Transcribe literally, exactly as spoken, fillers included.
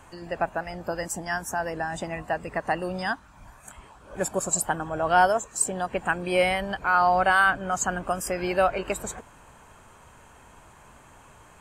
el Departamento de Enseñanza de la Generalitat de Cataluña. Los cursos están homologados, sino que también ahora nos han concedido el que estos